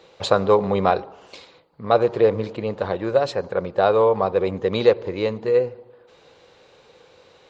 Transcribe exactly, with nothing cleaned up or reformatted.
pasando muy mal. Más de tres mil quinientas ayudas se han tramitado, más de veinte mil expedientes.